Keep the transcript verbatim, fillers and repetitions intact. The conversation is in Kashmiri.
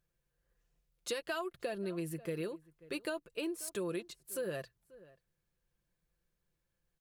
چیک آؤٹ کرنہٕ وِزِ کٔرِو پک اپ ان سٹورٕچ ژٲر۔